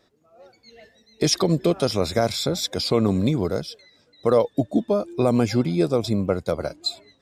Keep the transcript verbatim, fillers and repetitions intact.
És com totes les garses que són omnívores, però ocupa la majoria dels invertebrats.